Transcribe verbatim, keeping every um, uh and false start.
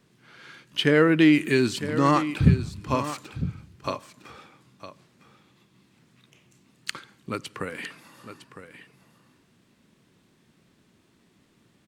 Charity is Charity not is puffed, not puffed up. Let's pray. Let's pray.